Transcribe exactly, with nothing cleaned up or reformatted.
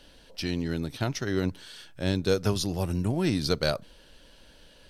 junior in the country, and and uh, there was a lot of noise about